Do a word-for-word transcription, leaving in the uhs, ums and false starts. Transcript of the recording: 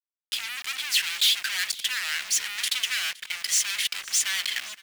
He opened his reach and clasped her arms and lifted her up into safety beside him.